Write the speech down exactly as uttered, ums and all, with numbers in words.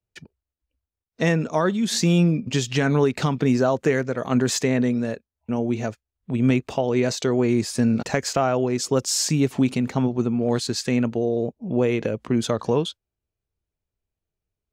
And are you seeing just generally companies out there that are understanding that, you know, we have, we make polyester waste and textile waste. Let's see if we can come up with a more sustainable way to produce our clothes?